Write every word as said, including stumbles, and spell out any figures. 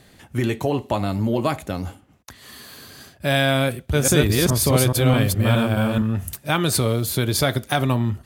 Ville Kolpanen, målvakten. Eh, precis, så, så är det till mig. Men, äh, ja, men så, så är det säkert, även om